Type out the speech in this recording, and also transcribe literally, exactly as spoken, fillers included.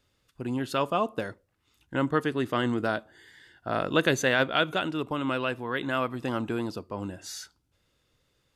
putting yourself out there. And I'm perfectly fine with that. Uh, like I say, I've, I've gotten to the point in my life where right now everything I'm doing is a bonus.